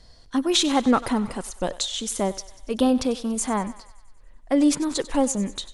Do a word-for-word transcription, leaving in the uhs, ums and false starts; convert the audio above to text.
"I wish you had not come, Cuthbert," she said, again taking his hand. "At least not at present.